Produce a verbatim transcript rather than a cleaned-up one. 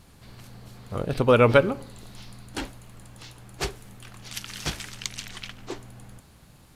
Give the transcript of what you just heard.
A ver, ¿esto podré romperlo?